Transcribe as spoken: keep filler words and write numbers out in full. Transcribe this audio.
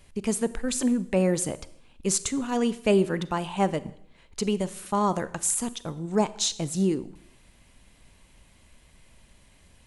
because the person who bears it is too highly favored by heaven to be the father of such a wretch as you.